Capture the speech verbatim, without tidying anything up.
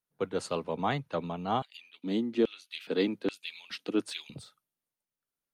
per da salvamaint ha manà in dumengia las differentas demonstraziuns.